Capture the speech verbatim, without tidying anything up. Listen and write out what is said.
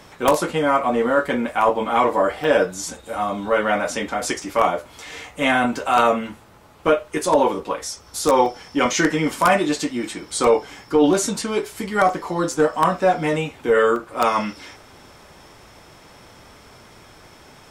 It also came out on the American album Out of Our Heads, um, right around that same time, sixty-five. And, um, but it's all over the place. So, you know, I'm sure you can even find it just at YouTube. So go listen to it, figure out the chords. There aren't that many. They're, um,